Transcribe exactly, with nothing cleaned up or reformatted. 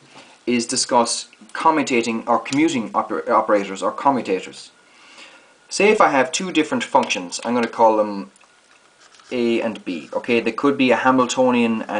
is discuss commutating or commuting oper operators or commutators. Say if I have two different functions, I'm going to call them A and B. Okay, they could be a Hamiltonian and